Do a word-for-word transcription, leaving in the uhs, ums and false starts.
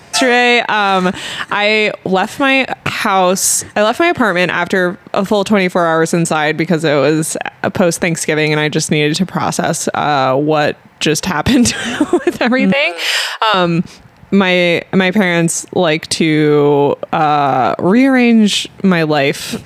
Yesterday, um, I left my house. I left my apartment after a full twenty-four hours inside because it was a post Thanksgiving and I just needed to process uh, what just happened with everything. Um, my my parents like to uh, rearrange my life